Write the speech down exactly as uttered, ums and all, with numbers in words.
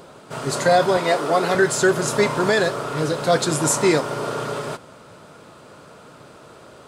is traveling at one hundred surface feet per minute as it touches the steel.